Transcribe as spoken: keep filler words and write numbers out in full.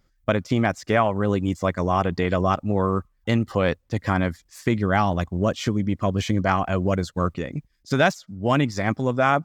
But a team at scale really needs like a lot of data, a lot more input to kind of figure out like what should we be publishing about and what is working. So that's one example of that.